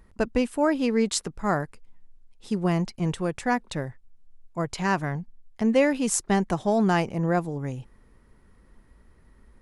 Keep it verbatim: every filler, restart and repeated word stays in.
But before he reached the park, he went into a traktor, or tavern, and there he spent the whole night in revelry.